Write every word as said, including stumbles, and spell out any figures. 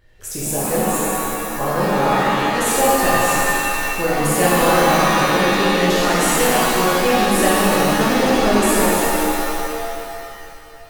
sixty seconds, followed by a step test, where you step on a fifteen inch high step to a hidden seven and one hundred twenty-six.